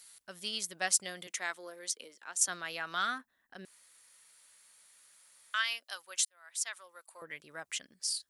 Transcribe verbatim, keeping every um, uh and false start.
Of these, the best known to travelers is Asamayama, a of which there are several recorded eruptions.